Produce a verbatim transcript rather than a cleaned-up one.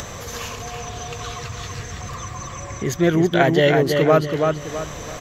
इसमें रूट आ जाएगा। उसके बाद उसके बाद